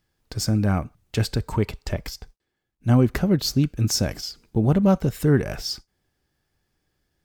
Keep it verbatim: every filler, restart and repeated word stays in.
to send out just a quick text. Now we've covered sleep and sex, but what about the third S?